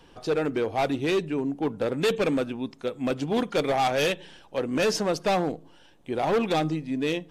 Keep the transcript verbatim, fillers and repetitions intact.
आचरण व्यवहार है जो उनको डरने पर मजबूत कर, मजबूर कर रहा है। और मैं समझता हूं कि राहुल गांधी जी ने